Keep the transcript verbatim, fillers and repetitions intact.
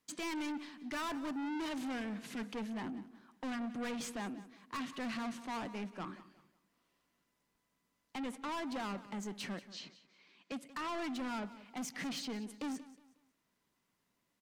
understanding God would never forgive them or embrace them after how far they've gone. And it's our job as a church, it's our job as Christians, is